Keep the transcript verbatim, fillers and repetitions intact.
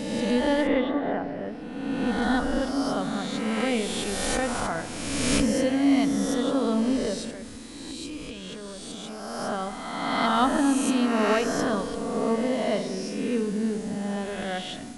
Considering it in such a lonely district, how often seeing a white tilt over the edges, he would move in another direction.